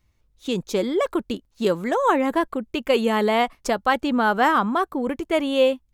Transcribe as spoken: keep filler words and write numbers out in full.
என் செல்லக்குட்டி, எவ்ளோ அழகா குட்டி கையால, சப்பாத்தி மாவ அம்மாக்கு உருட்டி தர்றியே...